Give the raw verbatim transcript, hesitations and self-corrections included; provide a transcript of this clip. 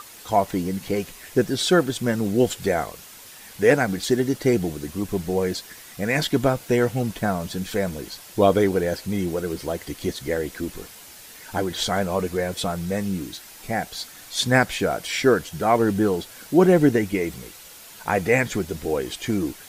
coffee and cake that the servicemen wolfed down. Then I would sit at a table with a group of boys and ask about their hometowns and families, while they would ask me what it was like to kiss Gary Cooper. I would sign autographs on menus, caps, snapshots, shirts, dollar bills, whatever they gave me. I danced with the boys, too,